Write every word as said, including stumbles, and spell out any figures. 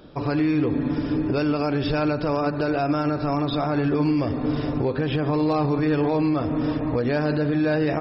خليله بلغ الرسالة وأدى الأمانة ونصح للأمة وكشف الله به الغمة وجاهد في الله